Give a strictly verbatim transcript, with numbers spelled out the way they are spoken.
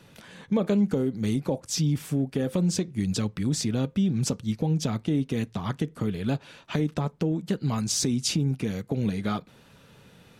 咁啊，根據美國智庫嘅分析員就表示啦 ，B 五十二轟炸機嘅打擊距離咧係達到一萬四千嘅公里噶。